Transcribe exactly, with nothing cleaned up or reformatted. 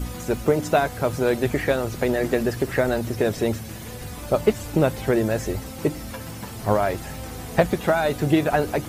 the print stack of the execution of the final description and this kind of things. So it's not really messy. It's alright. Have to try to give an,